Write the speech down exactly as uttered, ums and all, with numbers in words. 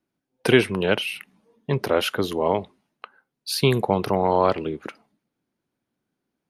Três mulheres, em traje casual, se encontram ao ar livre.